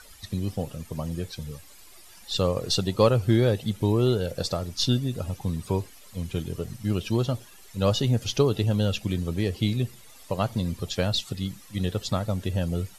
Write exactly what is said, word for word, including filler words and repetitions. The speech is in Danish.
en udfordring for mange virksomheder. Så, så det er godt at høre, at I både er startet tidligt og har kunnet få eventuelle nye ressourcer, men også I har forstået det her med at skulle involvere hele forretningen på tværs, fordi vi netop snakker om det her med